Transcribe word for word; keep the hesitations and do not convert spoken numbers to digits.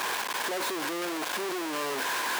flushes during the shooting load.